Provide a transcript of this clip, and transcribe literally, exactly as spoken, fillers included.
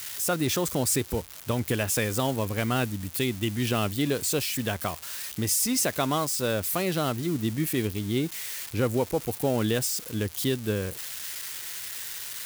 Ça, des choses qu'on ne sait pas. Donc, que la saison va vraiment débuter début janvier, là, ça, je suis d'accord. Mais si ça commence euh, fin janvier ou début février, je ne vois pas pourquoi on laisse le kid... Euh,